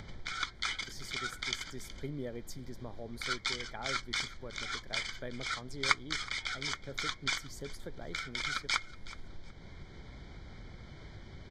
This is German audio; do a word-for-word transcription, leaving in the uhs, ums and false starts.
das ist so das, das, das primäre Ziel, das man haben sollte, egal welchen Sport man betreibt, weil man kann sich ja eh eigentlich perfekt mit sich selbst vergleichen. Das ist ja